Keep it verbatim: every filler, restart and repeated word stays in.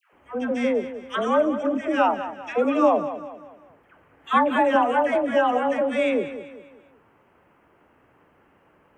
పద్ధతి మనవాడు పూర్తిగా తెలుగులో మాట్లాడే అలవాటైపోయి అలవాటైపోయి